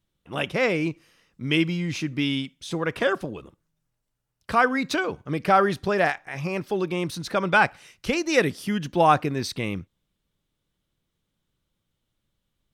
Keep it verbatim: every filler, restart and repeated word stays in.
Like, hey, maybe you should be sort of careful with him. Kyrie, too. I mean, Kyrie's played a, a handful of games since coming back. K D had a huge block in this game.